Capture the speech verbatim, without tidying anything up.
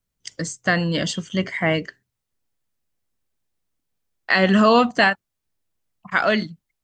استني اشوف لك حاجة. اللي هو بتاع، هقولك.